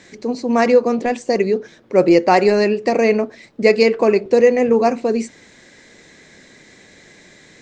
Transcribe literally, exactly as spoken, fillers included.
un sumario contra el serbio, propietario del terreno, ya que el colector en el lugar fue